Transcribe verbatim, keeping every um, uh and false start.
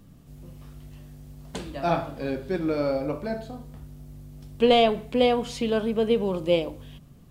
Ah, eh, per la, la plezza? Pleu, pleu si l'arriba de Bordeu.